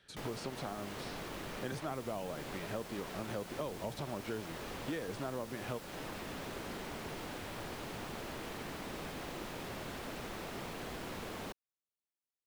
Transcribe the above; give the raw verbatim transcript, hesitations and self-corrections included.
But sometimes, and it's not about like being healthy or unhealthy. Oh, I was talking about Jersey. Yeah, it's not about being healthy.